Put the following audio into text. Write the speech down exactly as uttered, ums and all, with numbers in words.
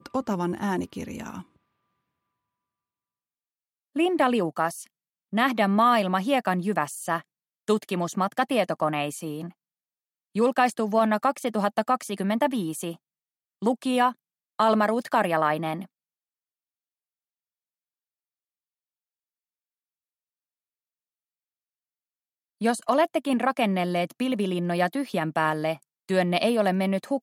Otavan äänikirjaa. Linda Liukas. Nähdä maailma hiekan jyvässä. Tutkimusmatka tietokoneisiin. Julkaistu vuonna kaksituhattakaksikymmentäviisi. Lukija Alma-Ruut Karjalainen. Jos olettekin rakennelleet pilvilinnoja tyhjän päälle, työnne ei ole mennyt hukkaan.